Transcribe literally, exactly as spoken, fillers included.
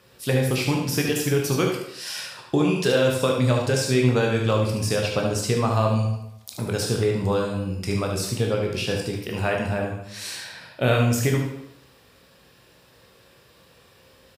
Fläche verschwunden, sind jetzt wieder zurück. Und äh, freut mich auch deswegen, weil wir, glaube ich, ein sehr spannendes Thema haben, über das wir reden wollen. Ein Thema, das viele Leute beschäftigt in Heidenheim. Ähm, es geht um